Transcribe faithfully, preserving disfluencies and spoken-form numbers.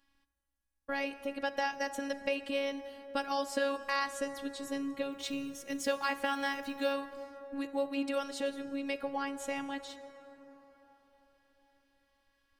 Right, think about that, that's in the bacon, but also acids, which is in goat cheese. And so I found that if you go, we, what we do on the shows, we make a wine sandwich.